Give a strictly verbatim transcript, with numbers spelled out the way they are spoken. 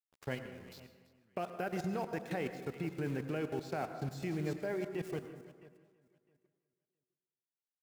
training. But that is not the case for people in the global south, consuming a very different